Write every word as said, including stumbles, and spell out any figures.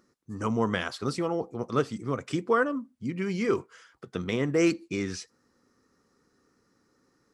no more masks. Unless you want to, unless you want to keep wearing them, you do you. But the mandate is